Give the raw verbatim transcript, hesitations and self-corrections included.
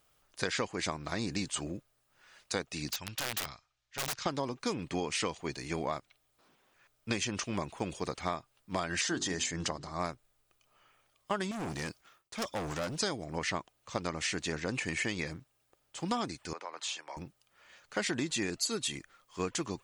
在社会上难以立足，在底层挣扎，让他看到了更多社会的幽暗。内心充满困惑的他，满世界寻找答案。二零一五年，他偶然在网络上看到了世界人权宣言，从那里得到了启蒙，开始理解自己和这个